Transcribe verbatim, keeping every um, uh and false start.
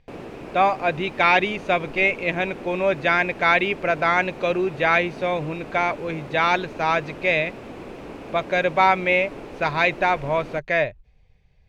तऽ अधिकारीसभकेँ एहन कोनो जानकारी प्रदान करू जाहिसँ हुनका ओहि जालसाज़केँ पकड़बामे सहायता भऽ सकय।